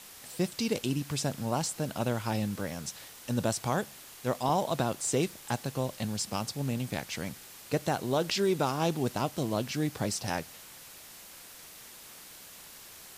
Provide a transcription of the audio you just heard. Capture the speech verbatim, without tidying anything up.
fifty to eighty percent less than other high-end brands. And the best part? They're all about safe, ethical, and responsible manufacturing. Get that luxury vibe without the luxury price tag.